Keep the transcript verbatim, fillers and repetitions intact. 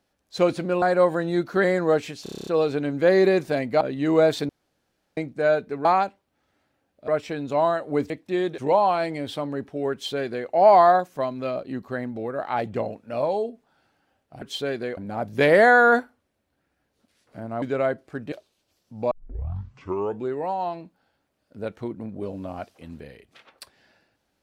So it's a middle night over in Ukraine. Russia still hasn't invaded. Thank God. The U S and think that the rot. Russians aren't withdrawing, as some reports say they are, from the Ukraine border. I don't know. I'd say they're not there. And I that I predict, but terribly wrong, that Putin will not invade.